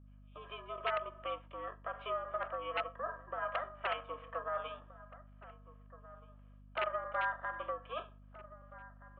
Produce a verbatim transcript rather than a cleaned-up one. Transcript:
ఈ ginger garlic paste పచ్చి వాసన పోయే వరకు బాగా ఫ్రై చేసుకోవాలి. తర్వాత అందులోకి